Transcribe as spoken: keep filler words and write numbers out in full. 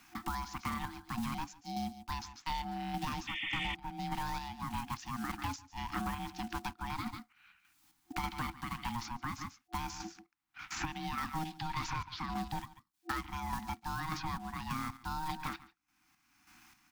puedes sacar los españoles y pues eh, ya eso fue con un libro de García Márquez, eh, Amor el tiempo te cura. Para, para, para que lo sepas, pues sería cultura, o sea, o sea, un tour alrededor de toda la ciudad muralla, todo el campo.